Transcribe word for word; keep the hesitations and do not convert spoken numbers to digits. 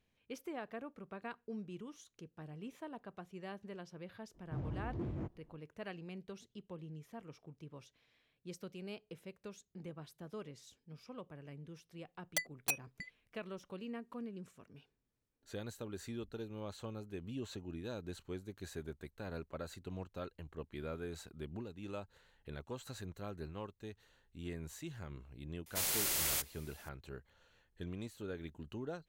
Este ácaro propaga un virus que paraliza la capacidad de las abejas para volar, recolectar alimentos y polinizar los cultivos. Y esto tiene efectos devastadores, no solo para la industria apicultora. Carlos Colina con el informe. Se han establecido tres nuevas zonas de bioseguridad después de que se detectara el parásito mortal en propiedades de Bouladilla, en la costa central del norte, y en Seaham y Newcastle, en la región del Hunter. El ministro de Agricultura,